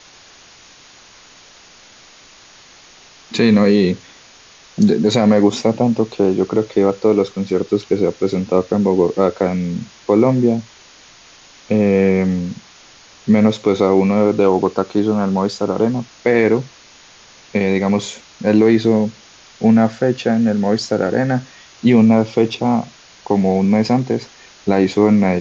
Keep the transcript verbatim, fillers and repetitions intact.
Sí, no, y, de- o sea, me gusta tanto que yo creo que iba a todos los conciertos que se ha presentado acá en Bogotá, acá en Colombia, em, menos pues a uno de, de Bogotá que hizo en el Movistar Arena, pero eh, digamos, él lo hizo una fecha en el Movistar Arena y una fecha como un mes antes la hizo en